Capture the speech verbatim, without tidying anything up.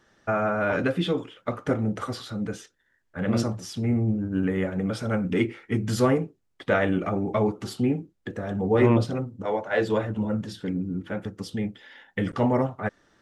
آه، ده في شغل اكتر من تخصص هندسي. يعني مثلا مم. تصميم ل- يعني مثلا ايه الديزاين بتاع ال او او التصميم بتاع الموبايل مم. مثلا دوت عايز واحد مهندس في ال- فاهم في التصميم. الكاميرا